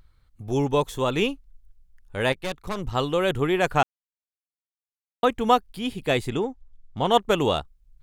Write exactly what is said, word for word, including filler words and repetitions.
বুৰ্বক ছোৱালী। ৰেকেটখন ভালদৰে ধৰি ৰাখা। মই তোমাক কি শিকাইছিলো মনত পেলোৱা।